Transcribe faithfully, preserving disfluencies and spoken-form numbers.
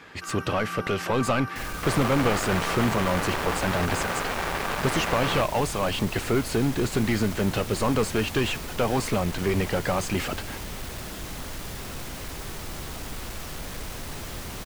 zu drei Viertel voll sein. Bis November sind fünfundneunzig Prozent angesetzt. Dass die Speicher ausreichend gefüllt sind, ist in diesem Winter besonders wichtig, da Russland weniger Gas liefert.